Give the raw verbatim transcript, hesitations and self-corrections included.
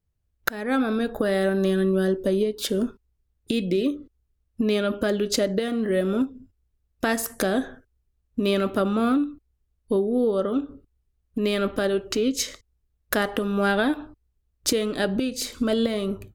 Karama me kwero nino nywal pa Yecu, Idi, nino pa Lucaden remo, Paska, nino pa mon, Owuro, nino pa lutic, Kato mwaka, ceng abic maleng.